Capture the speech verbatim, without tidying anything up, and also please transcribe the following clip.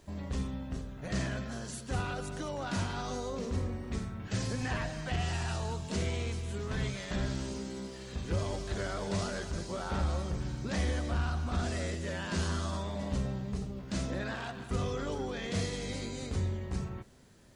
and the stars go out, and that bell keeps ringing. Don't care what it's about, lay my money down, and I float away.